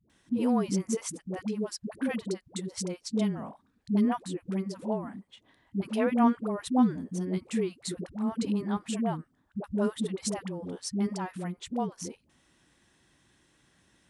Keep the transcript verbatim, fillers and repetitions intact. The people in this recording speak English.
He always insisted that he was accredited to the States General, and not to the Prince of Orange, and carried on correspondence and intrigues with the party in Amsterdam, opposed to the stadholder's anti-French policy.